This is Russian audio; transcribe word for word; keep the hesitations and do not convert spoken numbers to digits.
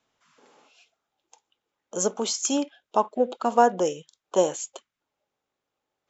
запусти покупка воды тест